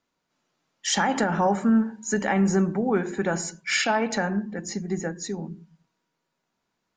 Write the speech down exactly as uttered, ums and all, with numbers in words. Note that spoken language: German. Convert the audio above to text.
Scheiterhaufen sind ein Symbol für das Scheitern der Zivilisation.